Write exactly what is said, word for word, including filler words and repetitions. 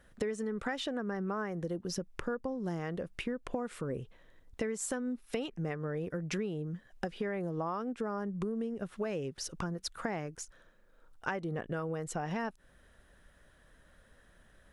There is an impression on my mind that it was a purple land of pure porphyry. There is some faint memory or dream of hearing a long-drawn booming of waves upon its crags. I do not know whence I have